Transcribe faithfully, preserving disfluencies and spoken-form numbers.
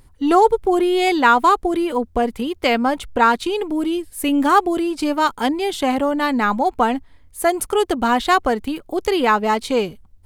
Lopburi એ Lavapuri ઉપરથી તેમજ Prachinburi, સિંઘાબુરી જેવા અન્ય શહેરોના નામો પણ સંસ્કૃત ભાષા પરથી ઉતરી આવ્યા છે.